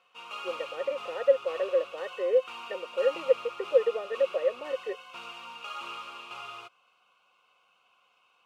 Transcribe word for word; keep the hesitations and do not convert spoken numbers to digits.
இந்த மாதிரி காதல் பாடல்களை பார்த்து நம்ம குழந்தைங்க கெட்டு போயிடுவாங்கன்னு பயமா இருக்கு.